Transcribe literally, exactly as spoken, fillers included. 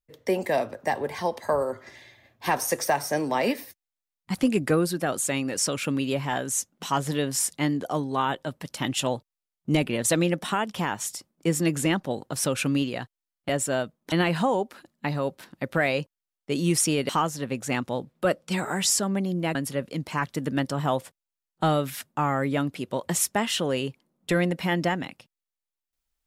think of that would help her have success in life. I think it goes without saying that social media has positives and a lot of potential negatives. I mean, a podcast is an example of social media as a, and I hope, I hope, I pray that you see a positive example, but there are so many negatives that have impacted the mental health of our young people, especially during the pandemic.